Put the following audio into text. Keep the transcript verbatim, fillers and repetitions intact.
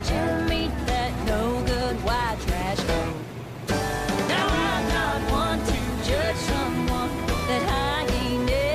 To meet that no good white trash road. Now I'm not one to judge someone that I